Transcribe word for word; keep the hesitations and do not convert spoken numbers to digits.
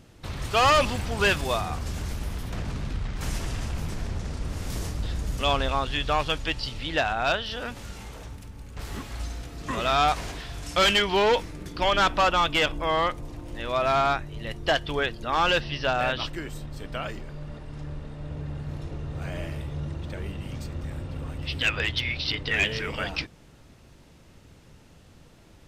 Comme vous pouvez voir. Là on est rendu dans un petit village. Voilà. Un nouveau qu'on n'a pas dans Guerre un. Et voilà, il est tatoué dans le visage. Hey Marcus, c'est taille. Ouais, je t'avais dit que c'était un furacu. Je t'avais dit que c'était un furacu.